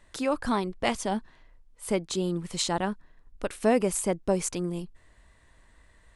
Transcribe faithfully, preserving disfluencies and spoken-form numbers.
"Your kind better," said Jean with a shudder, but Fergus said boastingly,